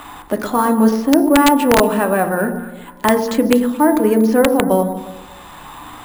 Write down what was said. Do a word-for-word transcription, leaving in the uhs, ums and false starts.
The climb was so gradual, however, as to be hardly observable.